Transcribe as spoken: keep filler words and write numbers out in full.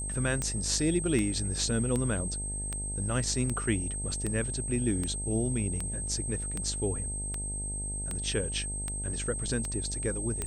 If a man sincerely believes in the Sermon on the Mount, the Nicene Creed must inevitably lose all meaning and significance for him, and the Church and its representatives together with it.